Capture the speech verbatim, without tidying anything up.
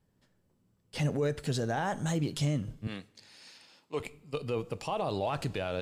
Can it work because of that? Maybe it can. Mm. Look, the, the the part I like about